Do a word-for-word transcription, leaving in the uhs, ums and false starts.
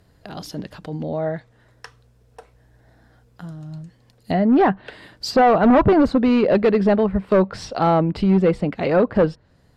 I'll send a couple more. Um, and yeah, so I'm hoping this will be a good example for folks um, to use Async I O, because